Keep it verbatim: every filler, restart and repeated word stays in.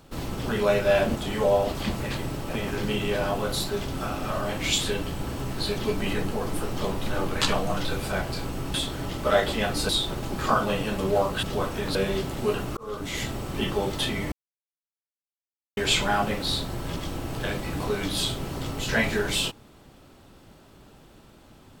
relay that to you all, maybe any of the media outlets that uh, are interested, because it would be important for the public to know, but I don't want it to affect. But I can say currently in the works what is a would urge people to your surroundings. That includes strangers,